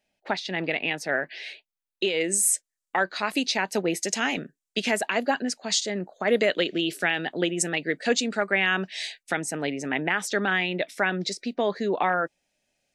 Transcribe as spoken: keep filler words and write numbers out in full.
question I'm going to answer is, are coffee chats a waste of time? Because I've gotten this question quite a bit lately from ladies in my group coaching program, from some ladies in my mastermind, from just people who are